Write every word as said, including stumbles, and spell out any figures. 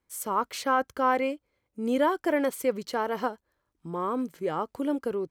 साक्षात्कारे निराकरणस्य विचारः मां व्याकुलं करोति।